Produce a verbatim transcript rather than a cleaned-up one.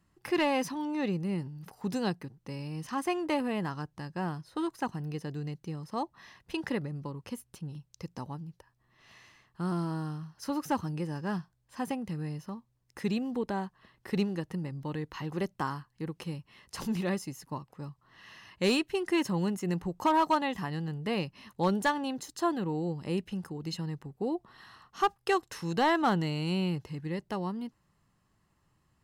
피클의 성유리는 고등학교 때 사생대회에 나갔다가 소속사 관계자 눈에 띄어서 핑클의 멤버로 캐스팅이 됐다고 합니다. 아, 소속사 관계자가 사생대회에서 그림보다 그림 같은 멤버를 발굴했다. 이렇게 정리를 할 수 있을 것 같고요. 에이핑크의 정은지는 보컬 학원을 다녔는데 원장님 추천으로 에이핑크 오디션을 보고 합격 두 달 만에 데뷔를 했다고 합니다.